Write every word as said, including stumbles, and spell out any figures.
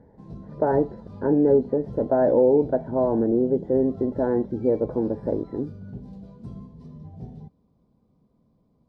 Spike unnoticed by all but Harmony returns in time to hear the conversation.